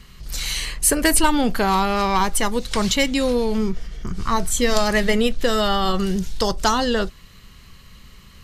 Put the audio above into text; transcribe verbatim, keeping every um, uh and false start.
Sunteți la muncă, ați avut concediu, ați revenit total.